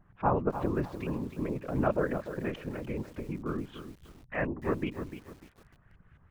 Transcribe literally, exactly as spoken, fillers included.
how the Philistines made another expedition against the Hebrews, and were beaten.